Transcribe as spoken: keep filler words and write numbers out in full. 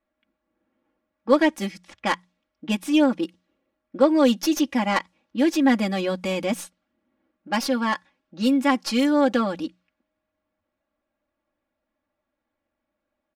ごがつふつか月曜日、ごごいちじからよじまでの予定です。場所は銀座中央通り。